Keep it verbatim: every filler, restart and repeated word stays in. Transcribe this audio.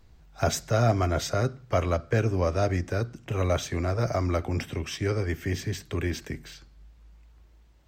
Està amenaçat per la pèrdua d'hàbitat relacionada amb la construcció d'edificis turístics.